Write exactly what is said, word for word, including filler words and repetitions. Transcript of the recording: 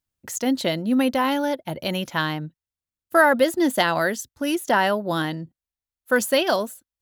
extension, you may dial it at any time. For our business hours, please dial one. For sales,